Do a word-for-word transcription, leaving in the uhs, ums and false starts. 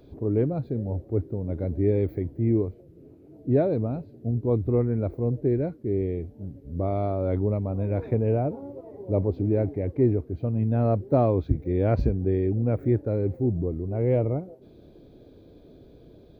problemas, hemos puesto una cantidad de efectivos y además un control en las fronteras que va de alguna manera a generar la posibilidad que aquellos que son inadaptados y que hacen de una fiesta del fútbol una guerra,